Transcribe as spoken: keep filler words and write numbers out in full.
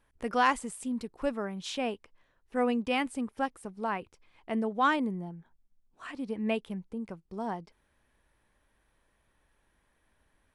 The glasses seemed to quiver and shake, throwing dancing flecks of light, and the wine in them, why did it make him think of blood?